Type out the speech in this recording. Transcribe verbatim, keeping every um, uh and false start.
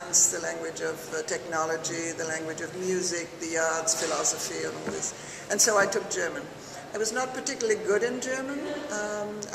the language of uh, technology, the language of music, the arts, philosophy, and all this. And so I took German. I was not particularly good in German. Um,